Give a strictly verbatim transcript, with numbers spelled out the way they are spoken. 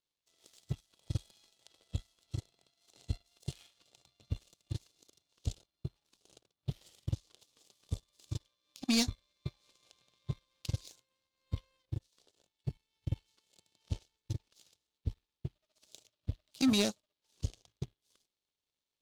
Mia. Come here.